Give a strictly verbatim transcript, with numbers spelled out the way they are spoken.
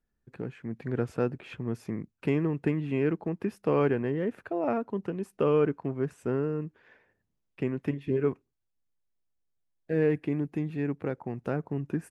Que eu acho muito engraçado que chama assim, quem não tem dinheiro conta história, né? E aí fica lá contando história, conversando. Quem não tem dinheiro, é, quem não tem dinheiro pra contar, conta